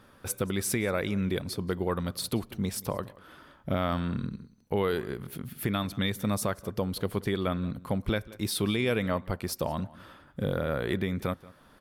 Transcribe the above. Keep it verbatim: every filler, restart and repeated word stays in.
stabilisera Indien så begår de ett stort misstag. Um, och finansministern har sagt att de ska få till en komplett isolering av Pakistan uh, i det internationella